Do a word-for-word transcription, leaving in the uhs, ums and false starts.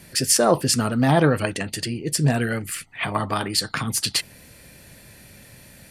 itself is not a matter of identity, it's a matter of how our bodies are constituted.